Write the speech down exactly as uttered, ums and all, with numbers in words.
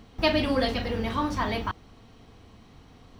แกไปดูเลยแกไปดูในห้องฉันเลยปะ